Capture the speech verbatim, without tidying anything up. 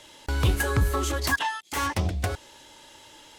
一走风说唱。